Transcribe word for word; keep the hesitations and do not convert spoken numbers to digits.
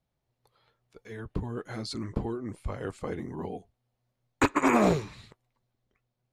The airport has an important firefighting role.